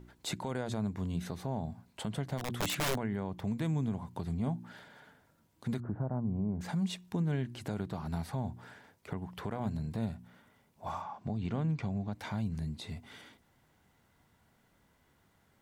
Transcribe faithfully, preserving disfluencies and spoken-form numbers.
직거래하자는 분이 있어서 전철 타고 두 시간 걸려 동대문으로 갔거든요. 근데 그 사람이 삼십 분을 기다려도 안 와서 결국 돌아왔는데, 와, 뭐 이런 경우가 다 있는지.